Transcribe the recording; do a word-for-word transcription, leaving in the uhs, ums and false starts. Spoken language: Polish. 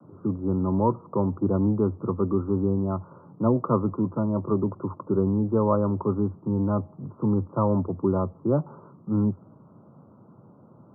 śródziemnomorską, piramidę zdrowego żywienia, nauka wykluczania produktów, które nie działają korzystnie na w sumie całą populację.